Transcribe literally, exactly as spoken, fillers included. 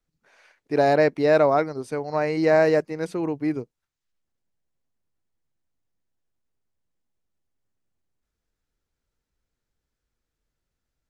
tiradera de piedra o algo. Entonces uno ahí ya, ya tiene su grupito.